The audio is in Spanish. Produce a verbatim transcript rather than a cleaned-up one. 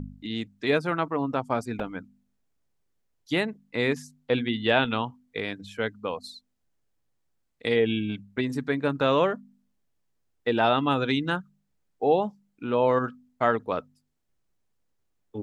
Y te voy a hacer una pregunta fácil también. ¿Quién es el villano en Shrek dos? ¿El príncipe encantador, el hada madrina o Lord Farquaad?